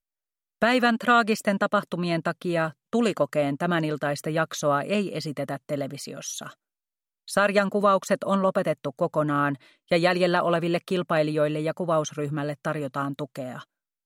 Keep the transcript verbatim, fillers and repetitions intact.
Päivän traagisten tapahtumien takia Tulikokeen tämäniltaista jaksoa ei esitetä televisiossa. Sarjan kuvaukset on lopetettu kokonaan ja jäljellä oleville kilpailijoille ja kuvausryhmälle tarjotaan tukea.